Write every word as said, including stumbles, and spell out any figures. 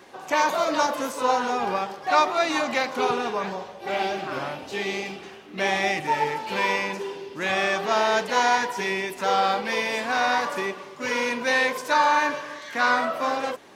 Careful not to swallow a cup or you get colder. One more. Red and Jean made it clean. River dirty, Tommy hurty. Queen Vic's time, camp full of